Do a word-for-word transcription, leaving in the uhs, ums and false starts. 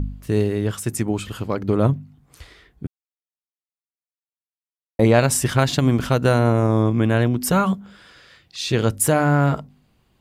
יחסי ציבור של חברה גדולה. היה לה שיחה שם עם אחד המנהלי מוצר, שרצה